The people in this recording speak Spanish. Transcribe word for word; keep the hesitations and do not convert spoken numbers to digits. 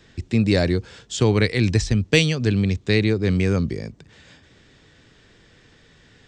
Listín Diario sobre el desempeño del Ministerio de Medio Ambiente.